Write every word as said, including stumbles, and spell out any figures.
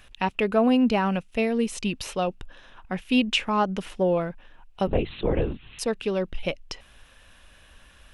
After going down a fairly steep slope, our feet trod the floor of a sort of circular pit.